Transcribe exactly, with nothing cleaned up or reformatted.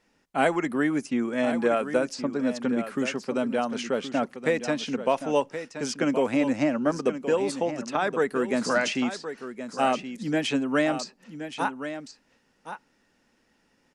I would agree with you, and uh, that's something that's going to be crucial for them down the stretch. Now, pay attention to Buffalo, because it's going to go hand in hand. Remember, the Bills hold the tiebreaker against the Chiefs. Uh, you mentioned the Rams. You mentioned the Rams.